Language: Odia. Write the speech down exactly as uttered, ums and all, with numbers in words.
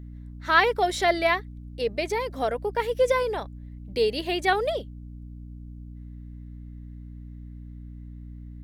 ହାଏ କୌଶଲ୍ୟା, ଏବେ ଯାଏଁ ଘରକୁ କାହିଁକି ଯାଇନ? ଡେରି ହେଇଯାଉନି?